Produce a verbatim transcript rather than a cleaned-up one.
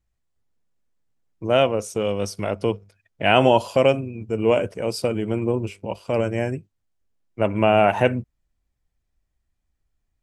لا بس بس سمعته يعني. أنا مؤخرا دلوقتي اصلا اليومين دول، مش مؤخرا يعني، لما احب